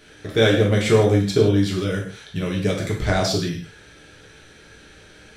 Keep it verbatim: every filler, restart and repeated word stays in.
Like that, you got to make sure all the utilities are there. You know, you got the capacity.